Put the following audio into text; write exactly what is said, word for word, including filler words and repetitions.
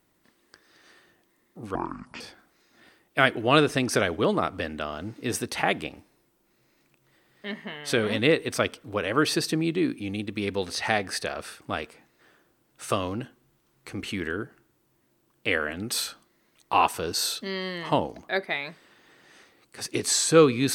Right. Right. One of the things that I will not bend on is the tagging. Mm-hmm. So in it, it's like whatever system you do, you need to be able to tag stuff like phone, computer, errands, office, mm. home. Okay. Because it's so useful.